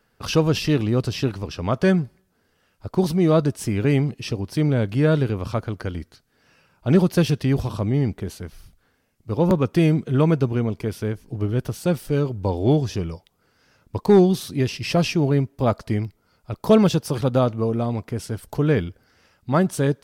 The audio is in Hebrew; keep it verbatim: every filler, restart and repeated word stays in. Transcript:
לחשוב עשיר, להיות עשיר כבר שמעתם? הקורס מיועד לצעירים שרוצים להגיע לרווחה כלכלית. אני רוצה שתהיו חכמים עם כסף. ברוב הבתים לא מדברים על כסף, ובבית הספר ברור שלא. בקורס יש שישה שיעורים פרקטיים על כל מה שצריך לדעת בעולם הכסף, כולל מיינדסט